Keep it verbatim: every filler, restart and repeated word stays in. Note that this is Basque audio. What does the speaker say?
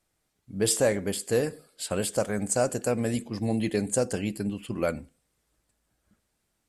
Besteak beste, salestarrentzat eta medicus mundirentzat egiten duzu lan.